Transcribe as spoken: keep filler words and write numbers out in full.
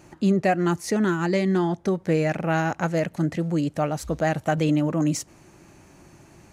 internazionale noto per aver contribuito alla scoperta dei neuroni